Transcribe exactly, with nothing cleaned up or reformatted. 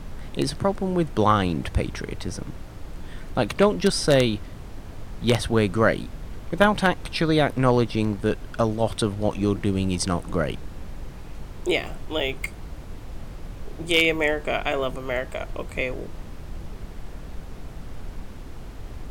It's a problem with blind patriotism. Like, don't just say, yes, we're great, without actually acknowledging that a lot of what you're doing is not great. Yeah, like, yay America, I love America. Okay, well,